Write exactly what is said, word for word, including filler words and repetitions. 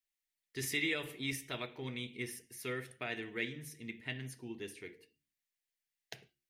The City of East Tawakoni is served by the Rains Independent School District.